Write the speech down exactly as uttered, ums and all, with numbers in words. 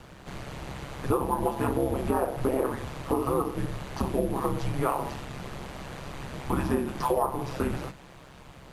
In other words, that woman got married, her husband took over her genealogy. But it's in the Targum season.